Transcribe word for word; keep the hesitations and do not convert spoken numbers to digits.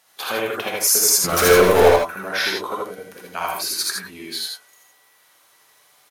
type protect system available on commercial equipment that novices can use.